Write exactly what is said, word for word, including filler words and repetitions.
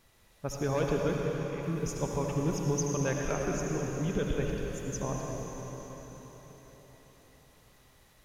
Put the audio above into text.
Was wir heute wirklich erleben, ist Opportunismus von der krassesten und niederträchtigsten Sorte.